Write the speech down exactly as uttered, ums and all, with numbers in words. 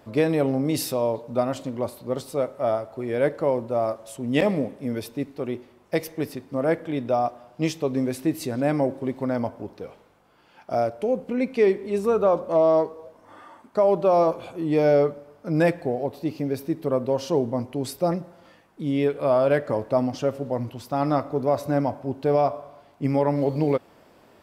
Genijalnu misao današnjeg vlastodršca koji je rekao da su njemu investitori eksplicitno rekli da ništa od investicija nema ukoliko nema puteva. To otprilike izgleda kao da je neko od tih investitora došao u Bantustan i rekao tamo šefu Bantustana, kod vas nema puteva i moramo od nule